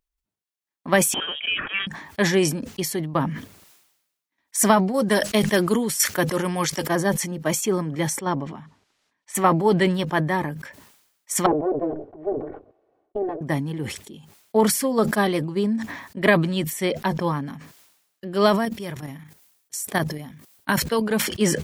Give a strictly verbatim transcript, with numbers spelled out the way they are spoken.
Василий «Жизнь и судьба». Свобода — это груз, который может оказаться не по силам для слабого. Свобода не подарок. Свобода — выбор, иногда нелегкий. Урсула К. Ле Гуин «Гробницы Атуана». Глава первая. Статуя. Автограф из